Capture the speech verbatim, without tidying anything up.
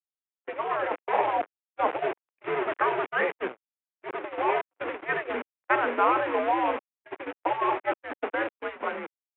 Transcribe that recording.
Nodding along.